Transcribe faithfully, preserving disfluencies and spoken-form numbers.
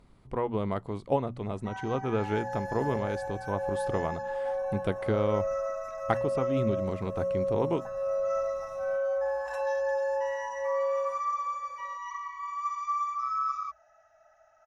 problém, ako ona to naznačila, teda, že je tam problém a je z toho celá frustrovaná. No tak uh, ako sa vyhnúť možno takýmto, lebo